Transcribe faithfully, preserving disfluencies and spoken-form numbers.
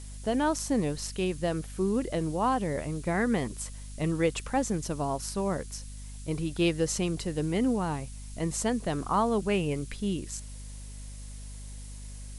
Then Alcinous gave them food and water and garments and rich presents of all sorts. And he gave the same to the Minuai, and sent them all away in peace.